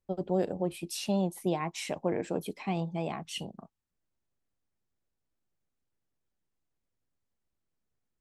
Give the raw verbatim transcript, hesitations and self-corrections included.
多久会去清一次牙齿，或者说去看一下牙齿呢？